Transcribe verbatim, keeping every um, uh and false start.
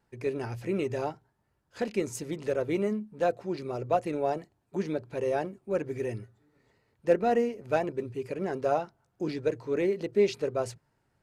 گرنا عفرینی دا خلکین سیویل درابینن دا کوج مالباتین وان گوجمک پریان ور بگرن. درباره وان بن پیکرنان دا اوج برکوری لپیش درباس